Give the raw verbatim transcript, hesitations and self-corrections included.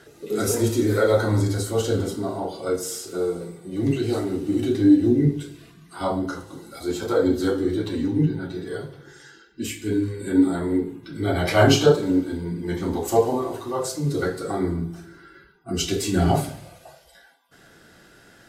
Als richtige Lehrer kann man sich das vorstellen, dass man auch als äh, Jugendlicher eine behütete Jugend haben kann. Also ich hatte eine sehr behütete Jugend in der D D R. Ich bin in, einem, in einer Kleinstadt in, in Mecklenburg-Vorpommern aufgewachsen, direkt am, am Stettiner Haff.